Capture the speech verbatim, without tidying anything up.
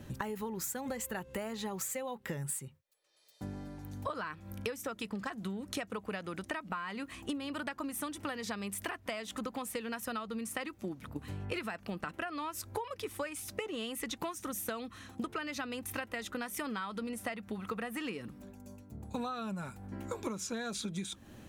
A evolução da estratégia ao seu alcance. Olá, eu estou aqui com o Cadu, que é procurador do Trabalho e membro da Comissão de Planejamento Estratégico do Conselho Nacional do Ministério Público. Ele vai contar para nós como que foi a experiência de construção do Planejamento Estratégico Nacional do Ministério Público Brasileiro. Olá, Ana. É um processo de